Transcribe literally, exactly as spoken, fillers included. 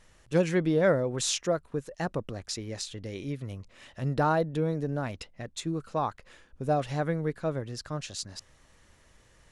Judge Ribeiro was struck with apoplexy yesterday evening and died during the night at two o'clock without having recovered his consciousness.